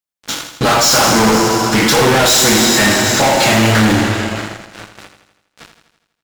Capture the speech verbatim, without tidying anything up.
Lakeside Road, Victoria Street and Fort Canning Green.